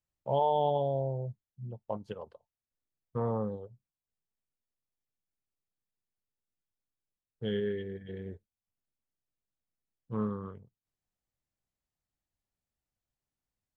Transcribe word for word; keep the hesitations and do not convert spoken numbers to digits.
ああ、こんな感じなんだ。うん。ええ、うん。